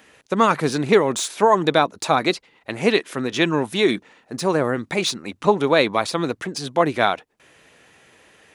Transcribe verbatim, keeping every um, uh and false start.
The markers and heralds thronged about the target and hid it from the general view until they were impatiently pulled away by some of the prince's bodyguard.